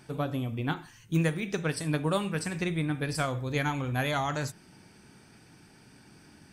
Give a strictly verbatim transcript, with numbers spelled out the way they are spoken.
பார்த்தீங்க அப்படின்னா இந்த வீட்டு பிரச்சனை, இந்த குடோன் பிரச்சனை திருப்பி இன்னும் பெருசாக போகுது. ஏன்னா உங்களுக்கு நிறைய ஆர்டர்ஸ்